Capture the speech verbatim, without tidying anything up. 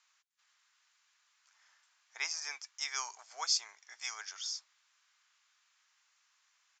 resident evil восемь villagers